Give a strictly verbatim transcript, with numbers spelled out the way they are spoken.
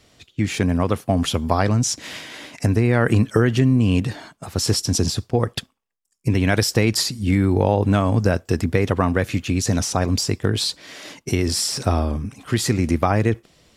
persecution, and other forms of violence, and they are in urgent need of assistance and support. In the United States, you all know that the debate around refugees and asylum seekers is um, increasingly divided.